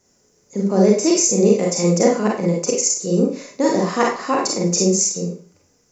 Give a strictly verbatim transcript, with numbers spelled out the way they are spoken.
In politics you need A tender heart and A thick skin, not A hard heart and thin skin.